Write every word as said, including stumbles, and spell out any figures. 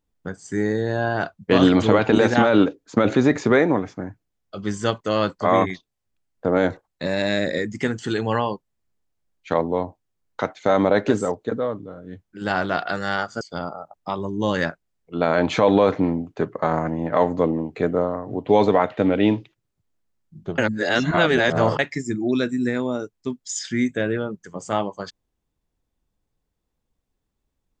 بس هي برضه المسابقات اللي هي اسمها بندعم. اسمها الفيزيكس باين ولا اسمها ايه؟ بالظبط، اه اه، الطبيعي. تمام. آه دي كانت في الامارات. ان شاء الله. خدت فيها مراكز بس او كده ولا ايه؟ لا لا، انا فاز على الله يعني. لا، ان شاء الله تبقى يعني افضل من كده وتواظب على التمارين، تبقى انا أنا من حاجة. المراكز الاولى دي اللي هو توب ثلاثة تقريبا بتبقى صعبه فشخ.